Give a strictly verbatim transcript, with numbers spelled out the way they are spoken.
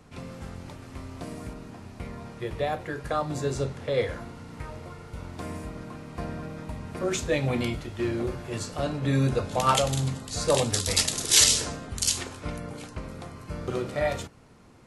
The adapter comes as a pair. First thing we need to do is undo the bottom cylinder band. To attach